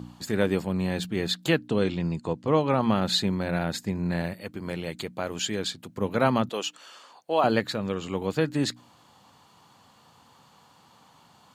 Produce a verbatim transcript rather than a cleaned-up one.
Στη ραδιοφωνία ες μπι ες και το ελληνικό πρόγραμμα. Σήμερα στην επιμέλεια και παρουσίαση του προγράμματος ο Αλέξανδρος Λογοθέτης.